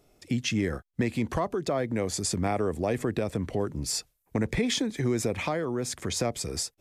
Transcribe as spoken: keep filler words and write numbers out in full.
each year, making proper diagnosis a matter of life or death importance. When a patient who is at higher risk for sepsis,